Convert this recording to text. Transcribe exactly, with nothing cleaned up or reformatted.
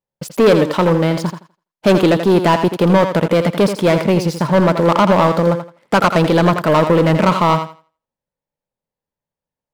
tiennyt halunneensa. Henkilö kiitää pitkin moottoritietä keskiään kriisissä hommatulla avoautolla, takapenkillä matkalaukullinen rahaa.